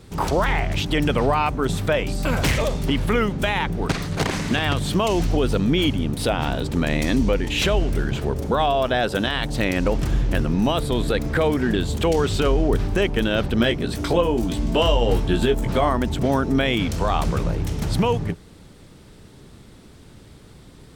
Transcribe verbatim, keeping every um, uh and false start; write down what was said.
crashed into the robber's face. He flew backwards. Now, Smoke was a medium-sized man, but his shoulders were broad as an axe handle, and the muscles that coated his torso were thick enough to make his clothes bulge as if the garments weren't made properly. Smoke